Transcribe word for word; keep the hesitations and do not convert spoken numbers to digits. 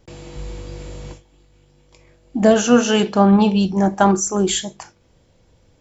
Да жужжит он, не видно, там слышит.